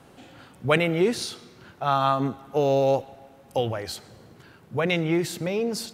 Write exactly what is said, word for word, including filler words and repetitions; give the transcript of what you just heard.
When in use, um, or always. When in use means